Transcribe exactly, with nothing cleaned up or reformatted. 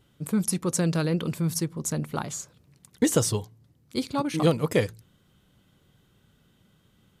fünfzig Prozent Talent und fünfzig Prozent Fleiß. Ist das so? Ich glaube schon. Ja, okay.